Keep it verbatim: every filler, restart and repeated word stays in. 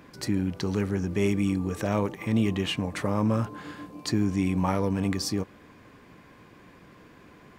to deliver the baby without any additional trauma to the myelomeningocele.